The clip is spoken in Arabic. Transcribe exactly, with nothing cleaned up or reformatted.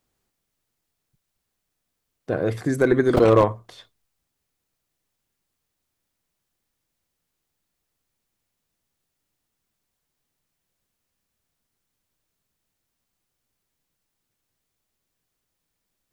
ده الفتيس ده اللي بيدي الغيارات.